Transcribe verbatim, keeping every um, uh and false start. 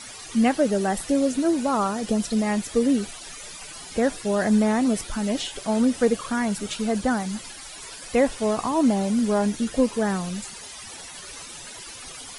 Nevertheless, there was no law against a man's belief. Therefore a man was punished only for the crimes which he had done. Therefore all men were on equal grounds.